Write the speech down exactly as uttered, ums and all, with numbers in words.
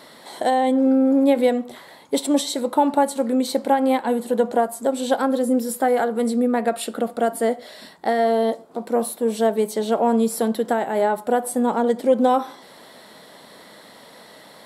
E, nie wiem, jeszcze muszę się wykąpać, robi mi się pranie, a jutro do pracy. Dobrze, że Andrzej z nim zostaje, ale będzie mi mega przykro w pracy. E, po prostu, że wiecie, że oni są tutaj, a ja w pracy, no ale trudno.